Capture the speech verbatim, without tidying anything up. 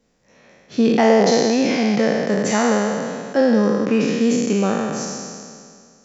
He allegedly handed the teller a note with his demands.